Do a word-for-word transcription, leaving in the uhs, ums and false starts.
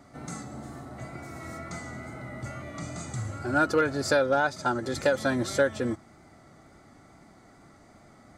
And that's what it just said last time. It just kept saying searching.